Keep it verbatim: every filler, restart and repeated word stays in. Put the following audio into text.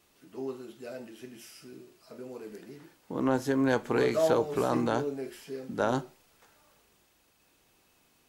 douăzeci de ani de zile să avem o revenire. Un asemenea proiect sau plan, da? Un exemplu, da?